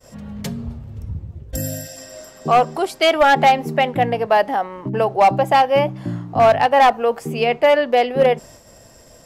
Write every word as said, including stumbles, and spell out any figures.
और कुछ देर वहाँ टाइम स्पेंड करने के बाद हम लोग वापस आ गए। और अगर आप लोग सिएटल, बेलव्यू